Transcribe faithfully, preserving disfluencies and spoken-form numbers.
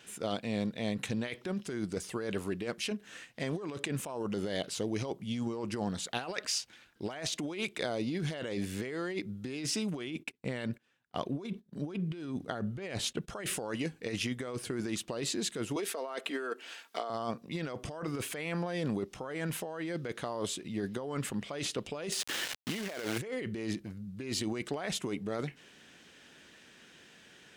uh, and, and connect them through the thread of redemption. And we're looking forward to that. So we hope you will join us. Alex, last week uh, you had a very busy week, and Uh, we we do our best to pray for you as you go through these places, because we feel like you're, uh, you know, part of the family, and we're praying for you because you're going from place to place. You had a very busy, busy week last week, brother.